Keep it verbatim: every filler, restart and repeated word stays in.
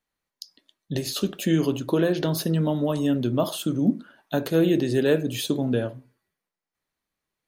Les structures du collège d'enseignement moyen de Marsoulou accueillent des élèves du secondaire.